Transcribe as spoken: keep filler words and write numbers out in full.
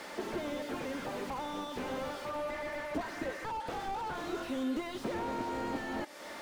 Condition.